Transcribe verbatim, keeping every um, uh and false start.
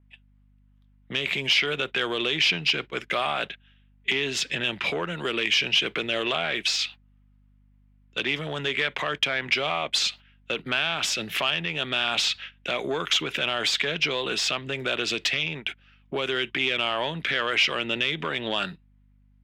making sure that their relationship with God is an important relationship in their lives. That even when they get part-time jobs, that Mass and finding a Mass that works within our schedule is something that is attained, whether it be in our own parish or in the neighboring one.